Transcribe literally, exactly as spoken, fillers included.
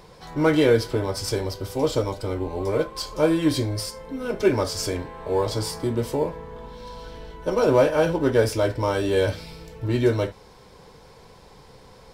My gear is pretty much the same as before, so I'm not gonna go over it. I'm using pretty much the same auras as I did before. And by the way, I hope you guys liked my uh, video and my